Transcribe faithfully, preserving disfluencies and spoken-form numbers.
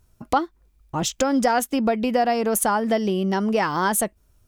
ಅಪ್ಪ, ಅಷ್ಟೊಂದ್ ಜಾಸ್ತಿ ಬಡ್ಡಿದರ ಇರೋ ಸಾಲದಲ್ಲಿ ನಮ್ಗೆ ಆಸಕ್ತಿ